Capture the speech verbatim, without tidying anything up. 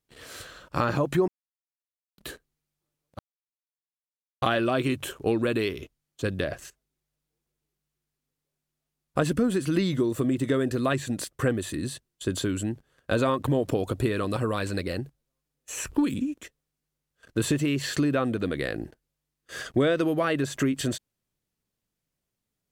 I hope you'll... I like it already, said Death. I suppose it's legal for me to go into licensed premises, said Susan, as Ankh-Morpork appeared on the horizon again. Squeak! The city slid under them again. Where there were wider streets and